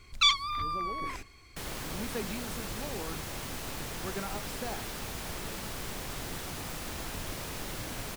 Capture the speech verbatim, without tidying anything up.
is a Lord. When we say Jesus is Lord, we're going to upset